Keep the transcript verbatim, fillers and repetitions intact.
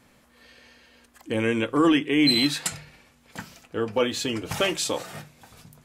And in the early eighties, everybody seemed to think so.